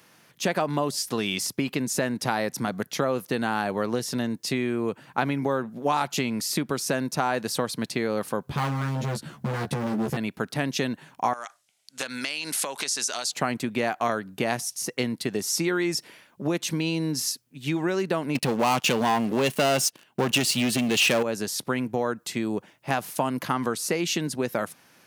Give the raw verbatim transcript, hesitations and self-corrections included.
Check out Mostly, Speaking Sentai. It's my betrothed and I. We're listening to, I mean, we're watching Super Sentai, the source material for Power Rangers. We're not doing it with any pretension. Our The main focus is us trying to get our guests into the series, which means you really don't need to watch along with us. We're just using the show as a springboard to have fun conversations with our